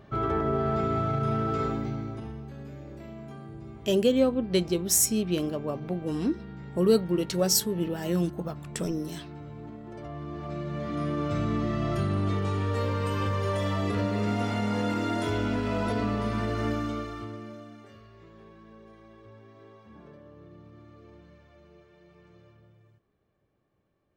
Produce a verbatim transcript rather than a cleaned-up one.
Engeri obudde gye busiibye nga bwa bbugumu, olw'eggulo tewasuubirwayo nkuba kutonnya.